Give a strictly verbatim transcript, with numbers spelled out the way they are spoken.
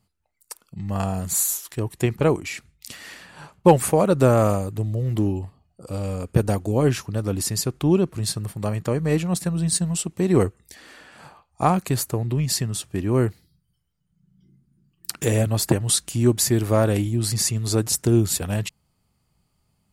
mas que é o que tem para hoje. Bom, fora da, do mundo uh, pedagógico, né, da licenciatura para o ensino fundamental e médio, nós temos o ensino superior. A questão do ensino superior, é, nós temos que observar aí os ensinos à distância, né?